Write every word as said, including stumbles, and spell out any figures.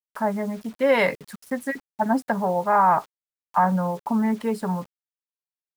会社に来て、直接話した方が、あの、コミュニケーションも